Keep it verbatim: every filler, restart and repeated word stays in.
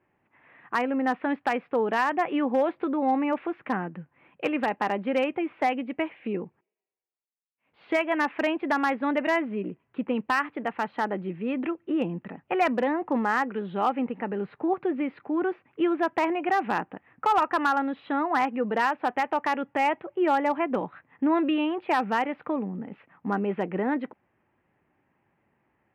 A iluminação está estourada e o rosto do homem ofuscado. Ele vai para a direita e segue de perfil. Chega na frente da Maison de Brasile, que tem parte da fachada de vidro, e entra. Ele é branco, magro, jovem, tem cabelos curtos e escuros e usa terno e gravata. Coloca a mala no chão, ergue o braço até tocar o teto e olha ao redor. No ambiente há várias colunas. Uma mesa grande